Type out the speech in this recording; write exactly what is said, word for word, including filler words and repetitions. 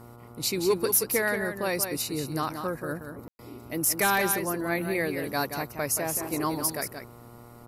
And she will put Sakura in her place, but she has not hurt her. And Sky's the one right here that got attacked by Sasuke and almost got